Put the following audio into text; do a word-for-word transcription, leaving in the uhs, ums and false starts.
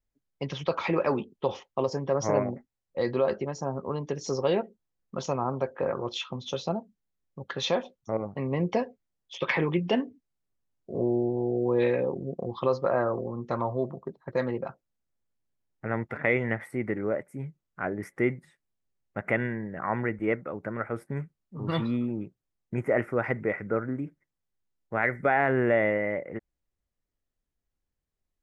انت صوتك حلو قوي تحفه، خلاص انت اه. مثلا آه، دلوقتي مثلا هنقول انت لسه صغير، مثلا عندك آه، اربعتاشر خمستاشر سنه، واكتشفت اه. ان انت صوتك حلو جدا و... وخلاص بقى وانت موهوب وكده، هتعمل ايه بقى؟ انا متخيل نفسي دلوقتي على الستيج مكان عمرو دياب او تامر حسني، وفي مئة الف واحد بيحضر لي، وعارف بقى